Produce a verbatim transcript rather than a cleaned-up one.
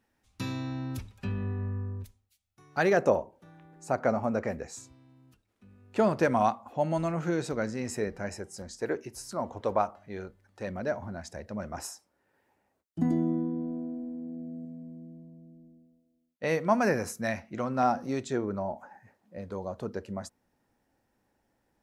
ありがとう。作家の本田健です。今日のテーマは本物の富裕層が人生で大切にしているいつつの言葉というテーマでお話したいと思います。えー、今までですね、いろんな YouTube の動画を撮ってきました。